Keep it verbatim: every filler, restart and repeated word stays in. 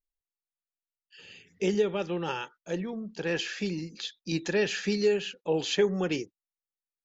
Ella va donar a llum tres fills i tres filles al seu marit.